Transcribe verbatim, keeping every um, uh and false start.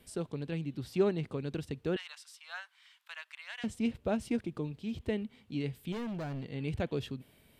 con otras instituciones, con otros sectores de la sociedad, para crear así espacios que conquisten y defiendan en esta coyuntura